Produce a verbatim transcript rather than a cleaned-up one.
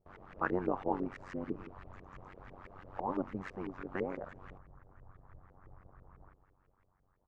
But in the holy city, all of these things are there.